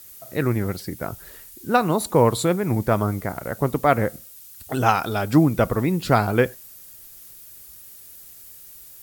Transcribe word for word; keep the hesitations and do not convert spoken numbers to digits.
e l'università. L'anno scorso è venuta a mancare. A quanto pare la, la giunta provinciale